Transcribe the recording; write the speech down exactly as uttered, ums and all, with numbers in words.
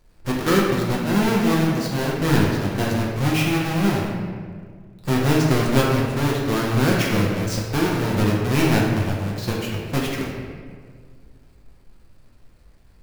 The bird was the only one of the small birds that has an appreciating eye. Unless there was nothing forced or unnatural, it's supposable that it may happen to have an exceptional history.